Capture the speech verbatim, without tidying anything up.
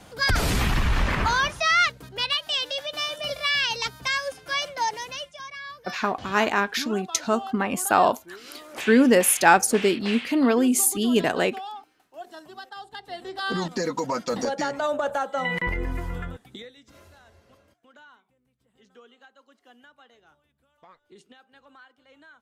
और सर, मेरा टेडी भी नहीं मिल रहा है, लगता है उसको इन दोनों ने चोरा होगा। How I actually took myself through this stuff so that you can really see that like रुक तेरे को बताता बताता हूँ बताता हूँ ये लीजिए सर मुड़ा इस डोली का तो कुछ करना पड़ेगा इसने अपने को मार खिलाई ना।